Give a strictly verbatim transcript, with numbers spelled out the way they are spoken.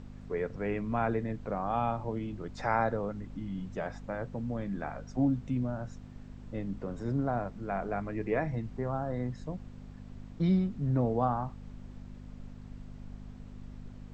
fue re mal en el trabajo y lo echaron y ya está como en las últimas. Entonces la, la, la mayoría de gente va a eso y no va